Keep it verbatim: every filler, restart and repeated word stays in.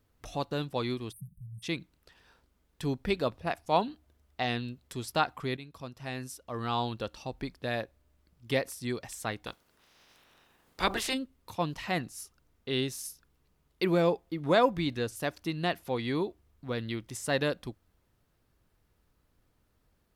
important for you to start to pick a platform and to start creating contents around the topic that gets you excited. Publishing contents is it will it will be the safety net for you when you decided to